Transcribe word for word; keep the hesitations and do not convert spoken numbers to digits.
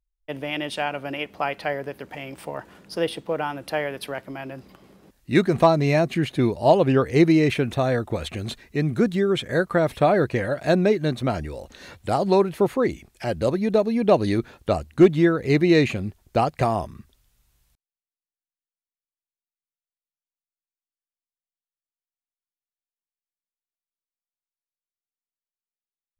advantage out of an eight ply tire that they're paying for. So they should put on the tire that's recommended. You can find the answers to all of your aviation tire questions in Goodyear's Aircraft Tire Care and Maintenance Manual. Download it for free at w w w dot goodyear aviation dot com.